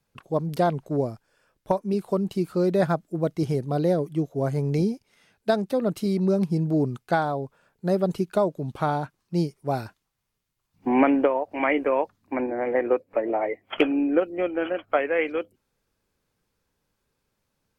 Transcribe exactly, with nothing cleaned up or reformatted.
ความย่านกลัวเพราะมีคนที่เคยได้รับอุบัติเหตุมาแล้วอยู่ขัวแห่งนี้ดังเจ้าหน้าที่เมืองหินบูนกล่าวในวันที่เก้ากุมภานี่ว่ามันดอกไม้ดอกมันอะไรรถไปหลายขึ้นรถยนต์นั้นไปได้รถ